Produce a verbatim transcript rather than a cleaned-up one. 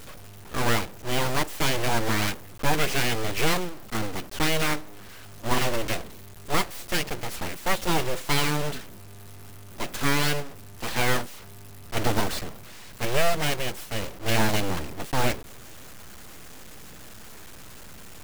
Alright, now let's say you're my protege in the gym, I'm the trainer, what do we do? Let's take it this way. First of all, you found the time to have a devotional. For you, maybe it's the, the early morning, before it